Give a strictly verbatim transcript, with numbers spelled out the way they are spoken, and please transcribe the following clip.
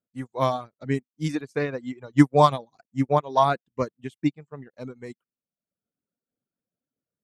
You've, uh, I mean, easy to say that you, you know, you've won a lot. You won a lot, but just speaking from your M M A